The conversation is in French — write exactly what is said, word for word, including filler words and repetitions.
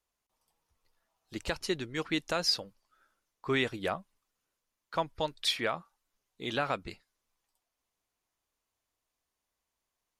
Les quartiers de Murrieta sont: Goiria, Kanpantua et Larrabee.